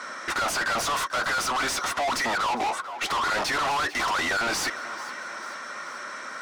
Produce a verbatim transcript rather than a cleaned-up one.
В конце концов, оказывались в паутине долгов, что гарантировало их лояльность